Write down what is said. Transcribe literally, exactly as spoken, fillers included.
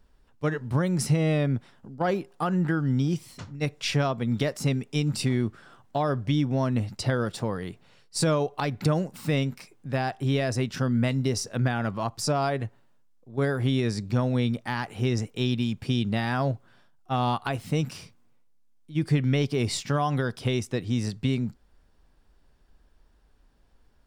but it brings him right underneath Nick Chubb and gets him into R B one territory. So I don't think that he has a tremendous amount of upside where he is going at his A D P now. Uh, I think you could make a stronger case that he's being